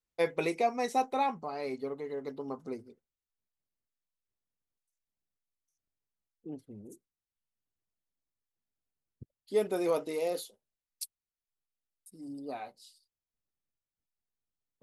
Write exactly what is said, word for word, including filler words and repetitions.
Explícame esa trampa, eh. Yo lo que quiero que tú me expliques. Ujú. ¿Quién te dijo a ti eso? Sí, ya.